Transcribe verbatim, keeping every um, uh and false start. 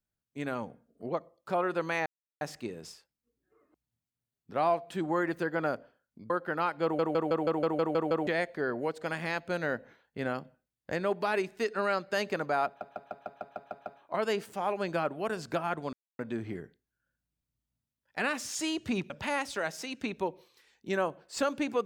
you know, what color their mask is. They're all too worried if they're going to work or not, go to, go to, go to, go to, go to, go to, go to check, or what's going to happen, or, you know. Ain't nobody sitting around thinking about, are they following God? What does God want to do here? And I see people, pastor, I see people, you know, some people,